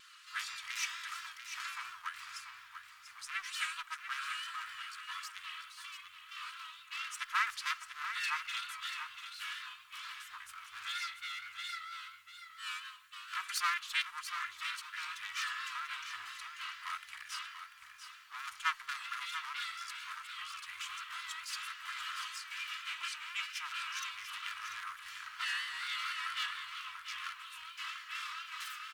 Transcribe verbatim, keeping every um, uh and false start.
Reasons we should should follow rates. It was then to look at where economies across the years. It's the kind of topic that I talk about for forty-five minutes. I've decided to take a recording of this presentation and turn it into a multi-part podcast. While I've talked about melatonin as part of presentations about specific weightlifts, it was a unique challenge to weave together American and Brazilian by my own geography.